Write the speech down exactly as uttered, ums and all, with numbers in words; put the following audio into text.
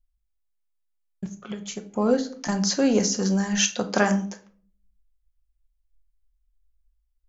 Включи поиск «Танцуй, если знаешь, что тренды».